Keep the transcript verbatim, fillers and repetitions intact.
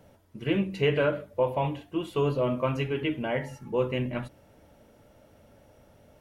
Dream Theater performed two shows on consecutive nights, both in Amsterdam.